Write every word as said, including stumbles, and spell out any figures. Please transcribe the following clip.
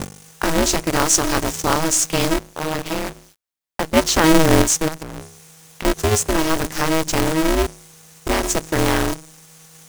I wish I could also have a flawless skin, or hair a bit shinier and smoother. And please can I have a Kylie Jenner in it? That's it for now.